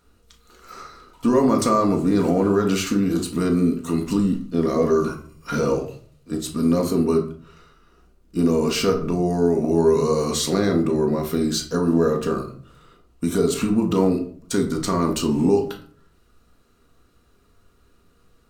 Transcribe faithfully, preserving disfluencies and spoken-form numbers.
Throughout my time of being on the registry, it's been complete and utter hell. It's been nothing but, you know, a shut door or a slam door in my face everywhere I turn. Because people don't take the time to look